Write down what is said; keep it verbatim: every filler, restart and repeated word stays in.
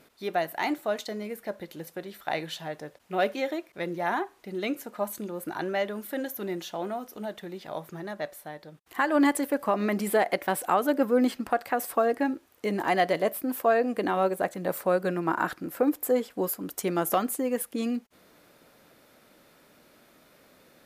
Jeweils ein vollständiges Kapitel ist für dich freigeschaltet. Neugierig? Wenn ja, den Link zur kostenlosen Anmeldung findest du in den Shownotes und natürlich auch auf meiner Webseite. Hallo und herzlich willkommen in dieser etwas außergewöhnlichen Podcast-Folge. In einer der letzten Folgen, genauer gesagt in der Folge Nummer achtundfünfzig, wo es ums Thema Sonstiges ging,